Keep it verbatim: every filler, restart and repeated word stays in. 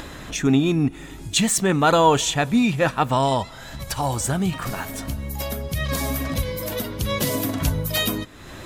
چون این جسم مرا شبیه هوا تازه می کند.